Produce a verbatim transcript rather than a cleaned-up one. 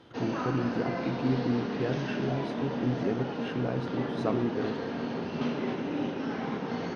und können die abgegebene thermische Leistung und die elektrische Leistung zusammenberechnen.